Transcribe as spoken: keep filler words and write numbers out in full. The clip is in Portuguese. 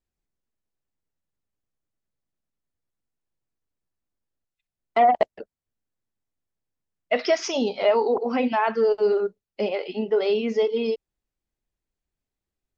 É, é porque assim, é, o, o reinado é, inglês, ele